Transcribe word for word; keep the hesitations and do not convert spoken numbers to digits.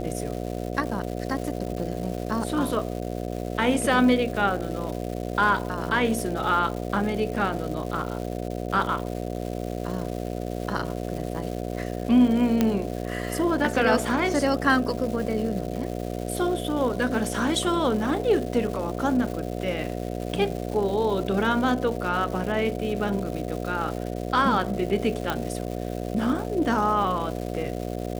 ですよ。あがふたつってことだよね。あ、そうそう。アイスアメリカーノのあ、あアイスのあ、アメリカーノのあ、あ、あ、あ、あ、ください。うんうんうん。そうだから最初それを韓国語で言うのね。そうそう。だから最初何言ってるか分かんなくって、結構ドラマとかバラエティ番組とかあーって出てきたんですよ。なんだーって。